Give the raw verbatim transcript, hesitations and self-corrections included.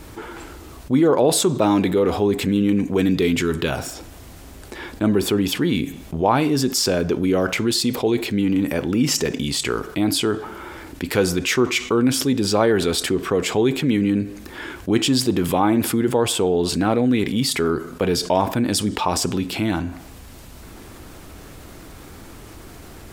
We are also bound to go to Holy Communion when in danger of death. Number thirty-three, why is it said that we are to receive Holy Communion at least at Easter? Answer, because the Church earnestly desires us to approach Holy Communion, which is the divine food of our souls, not only at Easter, but as often as we possibly can.